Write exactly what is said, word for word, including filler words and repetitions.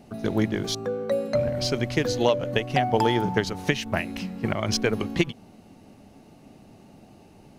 that we do. So the kids love it. They can't believe that there's a fish bank, you know, instead of a piggy.